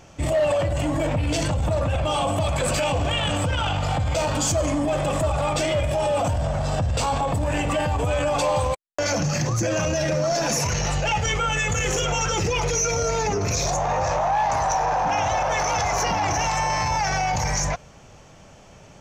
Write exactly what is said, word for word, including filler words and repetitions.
If you with me in the flow, let motherfuckers go. About to show you what the fuck I'm here for. I'ma put it down with a whole till I lay the rest. Everybody make some motherfucking noise. Everybody say hey.